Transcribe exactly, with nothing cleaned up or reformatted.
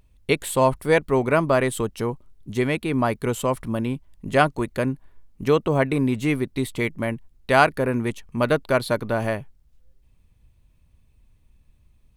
ਇੱਕ software programme ਬਾਰੇ ਸੋਚੋ, ਜਿਵੇਂ ਕਿ ਮਾਈਕ੍ਰੋਸਾਫਟ ਮਨੀ ਜਾਂ ਕੁਈਕਨ, ਜੋ ਤੁਹਾਡੀ ਨਿੱਜੀ ਵਿੱਤੀ ਸਟੇਟਮੈਂਟ ਤਿਆਰ ਕਰਨ ਵਿੱਚ ਮਦਦ ਕਰ ਸਕਦਾ ਹੈ।